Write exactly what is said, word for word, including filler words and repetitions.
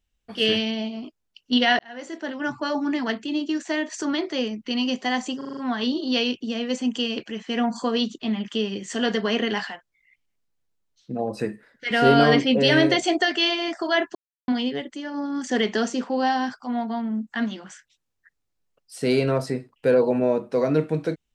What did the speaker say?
Sí. que y a, a veces para algunos juegos uno igual tiene que usar su mente, tiene que estar así como ahí y hay, y hay veces en que prefiero un hobby en el que solo te puedes relajar. No, sí. Sí, Pero no. definitivamente eh, siento que jugar es muy divertido, sobre todo si juegas como con amigos. sí, no, sí. Pero como tocando el punto